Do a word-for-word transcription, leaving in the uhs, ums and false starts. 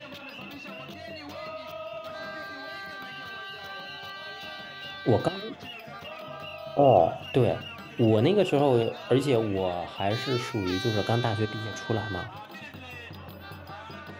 我刚哦，对，我那个时候，而且我还是属于就是刚大学毕业出来嘛，